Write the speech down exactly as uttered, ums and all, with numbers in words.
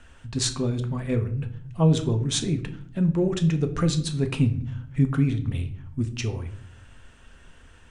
disclosed my errand, I was well received and brought into the presence of the king, who greeted me with joy.